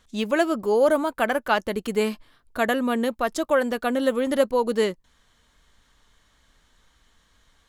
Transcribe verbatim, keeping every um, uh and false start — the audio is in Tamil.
இவ்வளவு கோரமா கடற்காத்தடிக்குதே, கடல் மண்ணு பச்ச குழந்த கண்ணுல விழுந்திடப் போகுது.